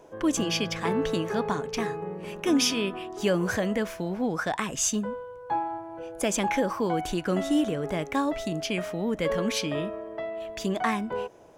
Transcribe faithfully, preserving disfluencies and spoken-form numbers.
不仅是产品和保障，更是永恒的服务和爱心。在向客户提供一流的高品质服务的同时，平安